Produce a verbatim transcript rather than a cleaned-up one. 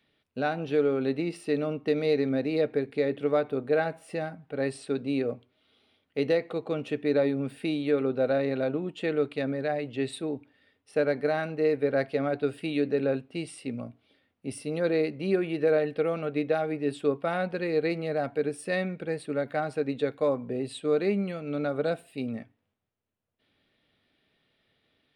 L'angelo le disse: non temere, Maria, perché hai trovato grazia presso Dio. Ed ecco concepirai un figlio, lo darai alla luce e lo chiamerai Gesù. Sarà grande e verrà chiamato figlio dell'Altissimo. Il Signore Dio gli darà il trono di Davide suo padre e regnerà per sempre sulla casa di Giacobbe e il suo regno non avrà fine.